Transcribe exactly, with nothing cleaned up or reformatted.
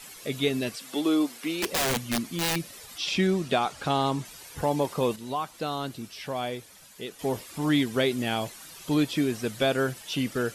Again, that's Blue, B L U E, chew dot com. Promo code LOCKEDON to try it for free right now. Blue Chew is the better, cheaper,